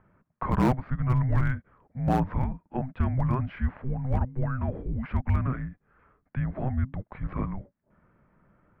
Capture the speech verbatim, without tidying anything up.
खराब सिग्नलमुळे माझं आमच्या मुलांशी फोनवर बोलणं होऊ शकलं नाही, तेव्हा मी दुःखी झालो.